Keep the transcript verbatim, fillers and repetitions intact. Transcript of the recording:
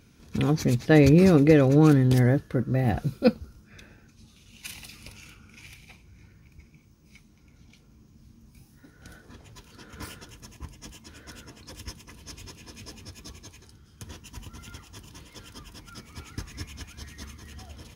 I was going to say, you don't get a one in there, that's pretty bad.